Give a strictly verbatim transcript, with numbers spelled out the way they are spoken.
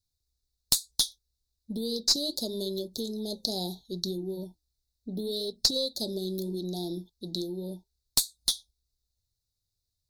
Dwe tye ka menyo piny matar idye wor. Dwe tye ka menyo wi nam idye wor.